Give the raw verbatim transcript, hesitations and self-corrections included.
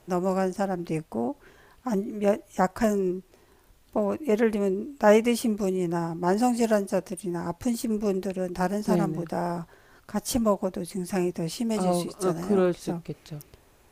넘어간 사람도 있고, 약한, 뭐, 예를 들면, 나이 드신 분이나 만성질환자들이나 아프신 분들은 다른 사람보다 네네. 같이 먹어도 증상이 더 심해질 아, 수 있잖아요. 아, 그럴 수 있겠죠.